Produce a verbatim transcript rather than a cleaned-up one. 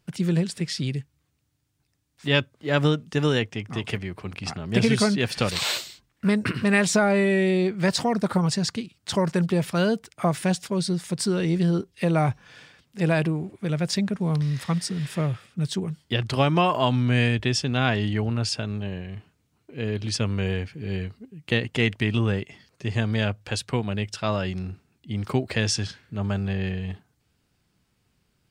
og de vil helst ikke sige det. Ja, jeg ved, det ved jeg ikke, det, det okay. kan vi jo kun gisne om. Jeg, synes, kun... jeg forstår det. Men, men altså, øh, hvad tror du, der kommer til at ske? Tror du, den bliver fredet og fastfrosset for tid og evighed, eller... Eller, er du, eller hvad tænker du om fremtiden for naturen? Jeg drømmer om øh, det scenarie, Jonas han, øh, øh, ligesom øh, øh, gav, gav et billede af. Det her med at passe på, at man ikke træder i en, i en kokasse, når man, øh,